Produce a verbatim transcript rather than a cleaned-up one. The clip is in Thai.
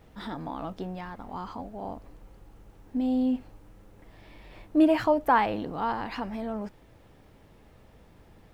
หาหมอเรากินยาแต่ว่าเขาก็ไม่ไม่ได้เข้าใจหรือว่าทำให้เรารู้